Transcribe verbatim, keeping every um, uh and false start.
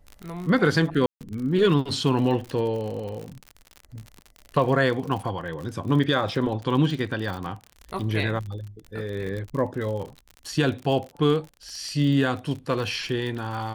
Non... A me, per esempio, io non sono molto favorevole, no, favorevole, insomma, non mi piace molto la musica italiana in Ok, generale, eh, proprio sia il pop sia tutta la scena